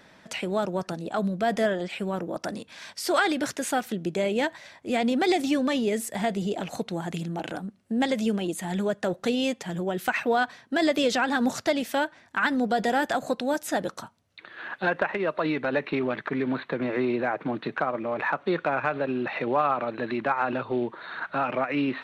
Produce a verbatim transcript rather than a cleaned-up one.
حوار وطني أو مبادرة للحوار الوطني. سؤالي باختصار في البداية، يعني ما الذي يميز هذه الخطوة هذه المرة؟ ما الذي يميزها؟ هل هو التوقيت؟ هل هو الفحوى؟ ما الذي يجعلها مختلفة عن مبادرات أو خطوات سابقة؟ تحية طيبة لك ولكل مستمعي إذاعة مونتي كارلو. الحقيقة هذا الحوار الذي دعا له الرئيس